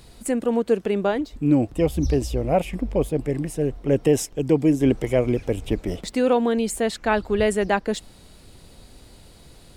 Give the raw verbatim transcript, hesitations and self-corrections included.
Ți împrumuturi prin bănci? Nu. Eu sunt pensionar și nu pot să-mi permit să plătesc dobânzile pe care le percepe. Știu românii să-și calculeze dacă își